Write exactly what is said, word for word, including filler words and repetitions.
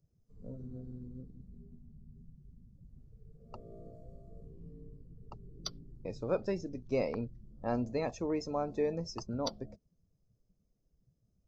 Okay, so I've updated the game, and the actual reason why I'm doing this is not because